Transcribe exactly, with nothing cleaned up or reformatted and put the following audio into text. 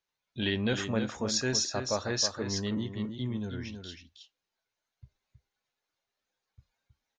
Les neuf mois de process apparaissent comme une énigme immunologique.